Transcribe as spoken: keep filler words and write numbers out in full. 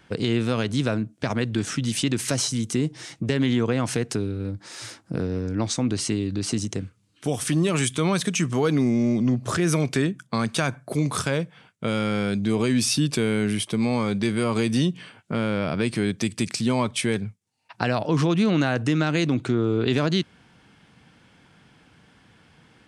Et Everready va permettre de fluidifier, de faciliter, d'améliorer en fait euh, euh, l'ensemble de ces, de ces items. Pour finir justement, est-ce que tu pourrais nous, nous présenter un cas concret euh, de réussite justement d'Everready euh, avec tes, tes clients actuels? Alors aujourd'hui, on a démarré donc euh, Everready